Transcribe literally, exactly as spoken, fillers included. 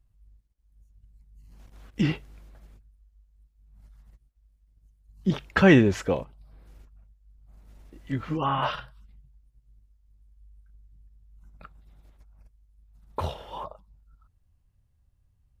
え、一回でですか？うわぁ、怖っ。